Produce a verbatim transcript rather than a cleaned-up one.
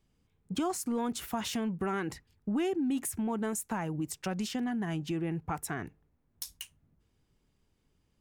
just launch fashion brand wey mix modern style with traditional Nigerian pattern.